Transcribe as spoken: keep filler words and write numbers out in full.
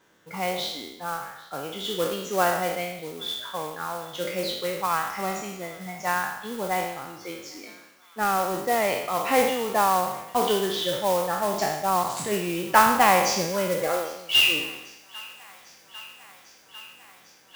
开始，那呃，也就是我第一次外派在英国的时候，然后我们就开始规划台湾 season 参加英国代理防疫这一节。那我在呃派驻到澳洲的时候，然后讲到对于当代前卫的表演艺术。